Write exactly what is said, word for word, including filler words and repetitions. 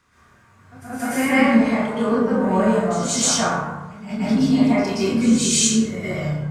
Then had told the boy about the shop, and he had taken the sheep there.